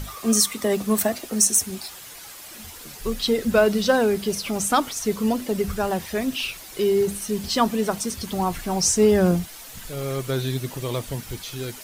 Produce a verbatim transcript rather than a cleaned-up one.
On discute avec Moffat au Sismic. Ok, bah déjà, euh, question simple, c'est comment que tu as découvert la funk et c'est qui un peu les artistes qui t'ont influencé euh... Euh, bah, j'ai découvert la funk petit avec